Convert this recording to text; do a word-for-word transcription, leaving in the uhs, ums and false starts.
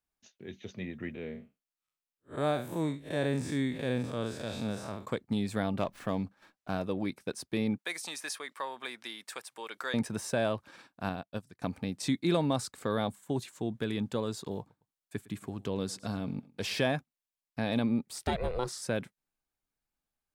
it just needed redoing. Right. A quick news roundup from uh, the week that's been. Biggest news this week, probably the Twitter board agreeing to the sale uh, of the company to Elon Musk for around forty-four billion dollars or fifty-four dollars um, a share. Uh, in a statement, Musk said,